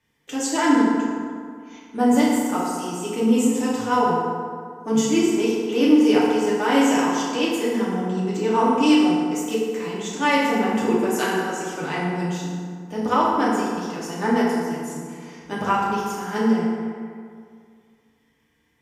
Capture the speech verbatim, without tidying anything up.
Was für ein Mut. Man setzt auf sie, sie genießen Vertrauen. Und schließlich leben sie auf diese Weise auch stets in Harmonie mit ihrer Umgebung. Es gibt keinen Streit, wenn man tut, was andere sich von einem wünschen. Dann braucht man sich nicht auseinanderzusetzen. Man braucht nichts verhandeln.